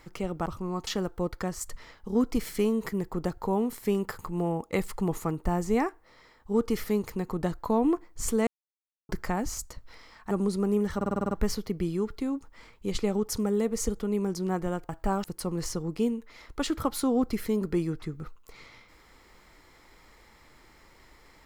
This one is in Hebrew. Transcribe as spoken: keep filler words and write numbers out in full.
בקר בחמימות של הפודקאסט רותי פינק נקודה קום, פינק כמו F כמו פנטזיה, רותי פינק נקודה קום סלש פודקאסט. אתם מוזמנים לחפש אותי ביוטיוב, יש לי ערוץ מלא בסרטונים על תזונה דלת אתר וצום לסירוגין, פשוט חפשו רותי פינק ביוטיוב.